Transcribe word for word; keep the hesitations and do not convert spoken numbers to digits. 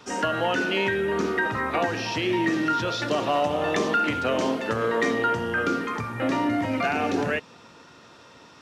Someone new, or she's just a honky-tonk girl. Now